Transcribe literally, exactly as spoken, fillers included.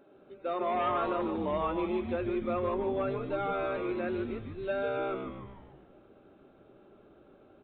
افترى على الله الكذب وهو يدعى إلى الإسلام